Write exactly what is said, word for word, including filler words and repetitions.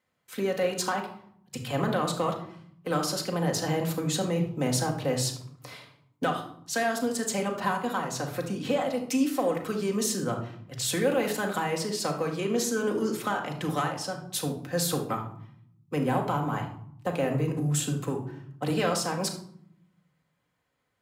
flere dage i træk. Det kan man da også godt. Eller også så skal man altså have en fryser med masser af plads. Nå, så er jeg også nødt til at tale om pakkerejser, fordi her er det default på hjemmesider, at søger du efter en rejse, så går hjemmesiderne ud fra, at du rejser to personer. Men jeg er jo bare mig, der gerne vil en uge sydpå. Og det kan jeg også sagtens